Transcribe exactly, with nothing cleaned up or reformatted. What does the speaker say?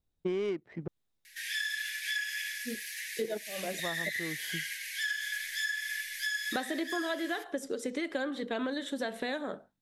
Et puis, bah, et l'information. Voir un peu aussi. Bah, ça dépendra des dates parce que c'était quand même, j'ai pas mal de choses à faire.